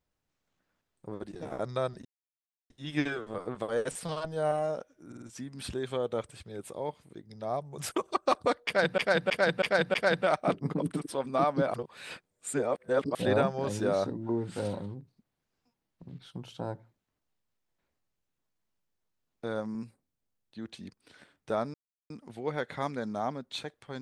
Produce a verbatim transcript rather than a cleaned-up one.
Aber die anderen Igel weiß man ja, Siebenschläfer dachte ich mir jetzt auch, wegen Namen und so, aber keine, keine, keine, keine, keine Ahnung, ob das vom Namen her so sehr abwertend Ja, Fledermaus, eigentlich ja. schon gut, ja, eigentlich eigentlich schon stark. Ähm, Duty. Dann, woher kam der Name Checkpoint